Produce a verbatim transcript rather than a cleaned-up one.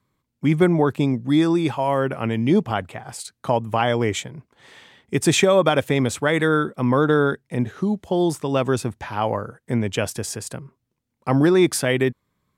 We've been working really hard on a new podcast called Violation. It's a show about a famous writer, a murder, and who pulls the levers of power in the justice system. I'm really excited.